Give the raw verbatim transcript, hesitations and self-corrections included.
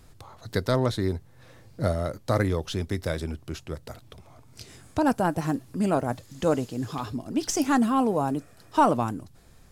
skarppaavat. Ja tällaisiin ää, tarjouksiin pitäisi nyt pystyä tarttumaan. Palataan tähän Milorad Dodikin hahmoon. Miksi hän haluaa nyt halvaannuttaa?